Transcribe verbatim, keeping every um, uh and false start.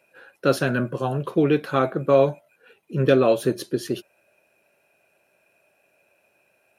das einen Braunkohletagebau in der Lausitz besichtigt.